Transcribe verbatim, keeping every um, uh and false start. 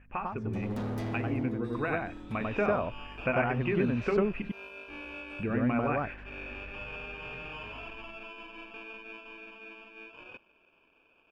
Possibly, I even regret myself that I have given so few during my life.